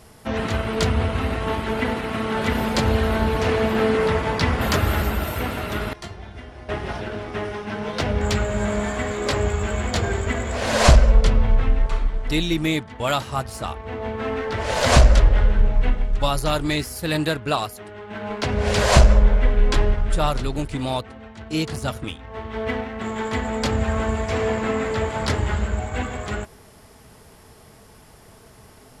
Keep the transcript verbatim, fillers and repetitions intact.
दिल्ली में बड़ा हादसा, बाजार में सिलेंडर ब्लास्ट, चार लोगों की मौत, एक जख्मी।